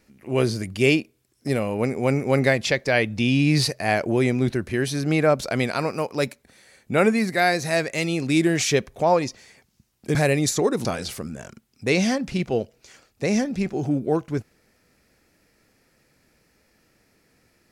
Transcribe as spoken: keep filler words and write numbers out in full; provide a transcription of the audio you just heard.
was the gate, you know, when, when one guy checked I Ds at William Luther Pierce's meetups. I mean, I don't know, like none of these guys have any leadership qualities that had any sort of ties from them. They had people, they had people who worked with